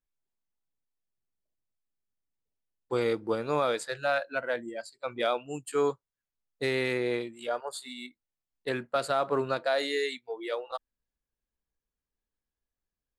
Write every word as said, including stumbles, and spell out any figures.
Pues bueno, a veces la, la realidad se cambiaba mucho. Eh, digamos, si él pasaba por una calle y movía una